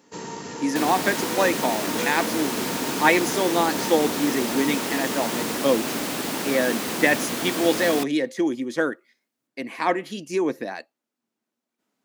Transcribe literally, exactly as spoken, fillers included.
He's an offensive play caller, absolutely. I am still not sold he's a winning N F L head coach. And that's, people will say, oh, he had Tua, he was hurt. And how did he deal with that?